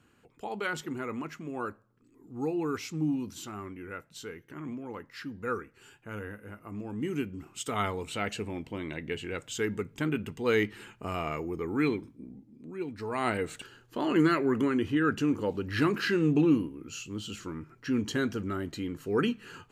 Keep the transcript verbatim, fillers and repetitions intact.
Paul Bascom had a much more roller smooth sound, you'd have to say, kind of more like Chu Berry. Had a, a more muted style of saxophone playing, I guess you'd have to say, but tended to play uh, with a real, real drive. Following that, we're going to hear a tune called The Junction Blues. This is from June tenth of nineteen forty.